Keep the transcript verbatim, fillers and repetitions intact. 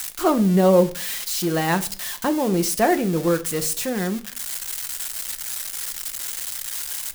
"Oh, no," she laughed. "I'm only starting to work this term."